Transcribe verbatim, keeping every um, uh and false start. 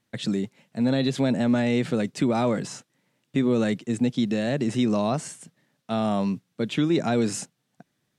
actually. And then I just went M I A for like two hours. People were like, is Nikki dead? Is he lost? Um, but truly, I was